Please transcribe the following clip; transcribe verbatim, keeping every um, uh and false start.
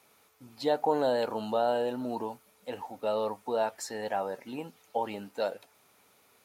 Ya con la derrumbada del muro, el jugador puede acceder a Berlín Oriental.